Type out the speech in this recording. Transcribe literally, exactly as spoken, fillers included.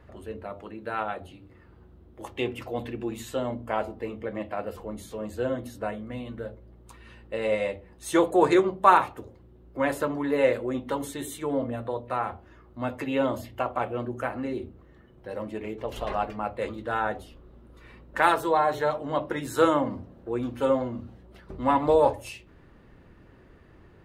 aposentar por idade, por tempo de contribuição, caso tenha implementado as condições antes da emenda. É, se ocorrer um parto com essa mulher, ou então se esse homem adotar uma criança e está pagando o carnê, terão direito ao salário maternidade. Caso haja uma prisão, ou então uma morte,